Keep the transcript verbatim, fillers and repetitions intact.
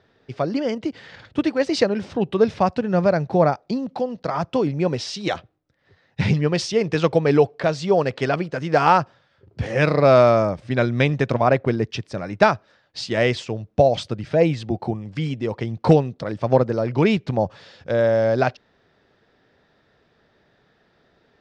i fallimenti, tutti questi siano il frutto del fatto di non aver ancora incontrato il mio Messia. Il mio Messia è inteso come l'occasione che la vita ti dà per uh, finalmente trovare quell'eccezionalità, sia esso un post di Facebook, un video che incontra il favore dell'algoritmo, eh, la